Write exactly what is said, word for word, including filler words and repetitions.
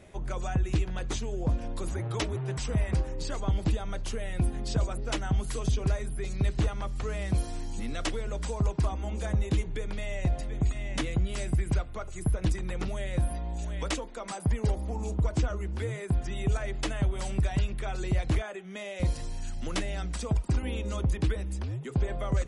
Gawali immature, cause they go with the trend. Shower mufia my trends, shower sana mu socializing, nefia my friends. Nina puelo kolo pa monga nilibe med. Nyenyezi za Pakistan jine mwezi. Wachoka maziro fulu kwa chari base. D-life naiwe unga inka le ya gari med. Mune I'm top three, no debate. Your favorite